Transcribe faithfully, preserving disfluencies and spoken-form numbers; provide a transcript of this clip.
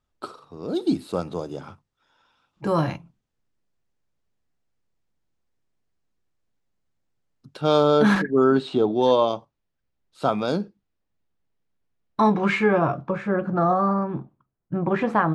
可以算作家。对，他是不是写过散文？嗯，不是，不是，可能，嗯，不是散